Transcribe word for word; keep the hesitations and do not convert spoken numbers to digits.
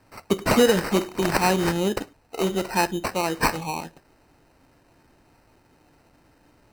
It couldn't hit the high note if it hadn't tried so hard.